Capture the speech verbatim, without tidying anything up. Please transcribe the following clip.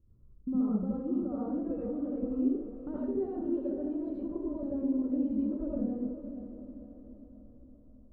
మా అబ్బాయి కారులో పెట్రోల్ అయిపోయి అర్ధరాత్రి ఎక్కడైనా చిక్కుకుపోతాడేమో అని దిగులు పడ్డాను.